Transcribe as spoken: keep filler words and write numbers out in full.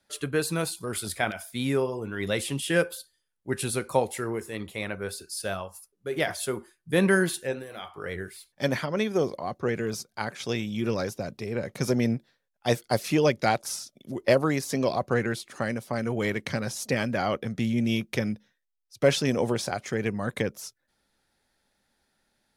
to business versus kind of feel and relationships, which is a culture within cannabis itself. But yeah, so vendors and then operators. And how many of those operators actually utilize that data? Because I mean, I, I feel like that's every single operator is trying to find a way to kind of stand out and be unique, and especially in oversaturated markets.